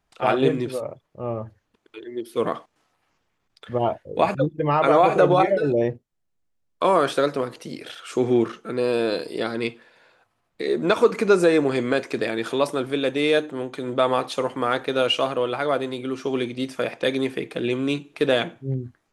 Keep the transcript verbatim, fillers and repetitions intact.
علمني اتعلمت بس. بقى اه. علمني بسرعة. بقى واحدة. فضلت معاه أنا بقى فترة واحدة كبيرة بواحدة. ولا ايه؟ اه اشتغلت معاه كتير شهور أنا يعني. بناخد كده زي مهمات كده يعني، خلصنا الفيلا ديت ممكن بقى ما عادش اروح معاه كده شهر ولا حاجه، بعدين يجي له شغل جديد فيحتاجني فيكلمني كده يعني. مم.